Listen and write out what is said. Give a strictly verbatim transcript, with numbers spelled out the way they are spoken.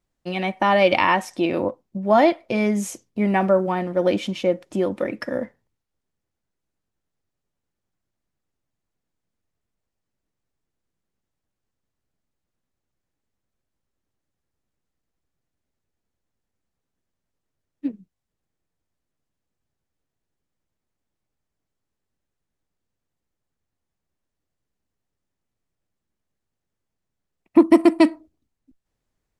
and I thought I'd ask you, what is your number one relationship deal breaker?